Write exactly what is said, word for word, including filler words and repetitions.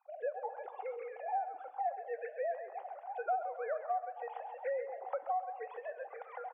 Competition today, but competition in the future.